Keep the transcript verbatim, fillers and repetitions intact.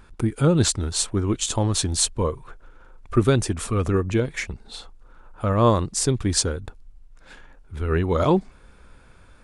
The earnestness with which Thomasin spoke prevented further objections. Her aunt simply said, "Very well."